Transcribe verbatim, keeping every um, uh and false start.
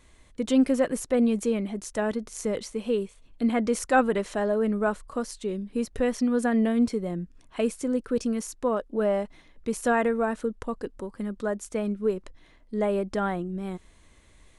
The drinkers at the Spaniards Inn had started to search the heath, and had discovered a fellow in rough costume, whose person was unknown to them, hastily quitting a spot where, beside a rifled pocket-book and a blood-stained whip, lay a dying man.